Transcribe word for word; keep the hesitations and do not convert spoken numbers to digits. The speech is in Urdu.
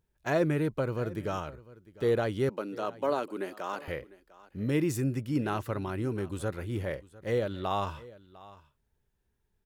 اے میرے پروردگار، تیرا یہ بندہ بڑا گنہگار ہے، میری زندگی نافرمانیوں میں گزر رہی ہے، اے اللہ!